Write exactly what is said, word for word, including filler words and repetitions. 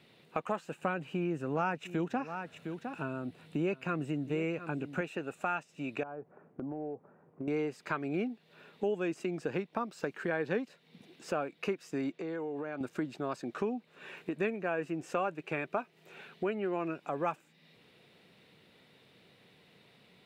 Across the front here is a large filter. Large filter. Um, the air comes in there under pressure. The faster you go, the more the air's coming in. All these things are heat pumps. They create heat, so it keeps the air all around the fridge nice and cool. It then goes inside the camper. When you're on a rough